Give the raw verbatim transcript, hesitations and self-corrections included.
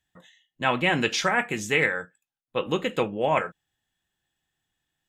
Now again, the track is there, but look at the water.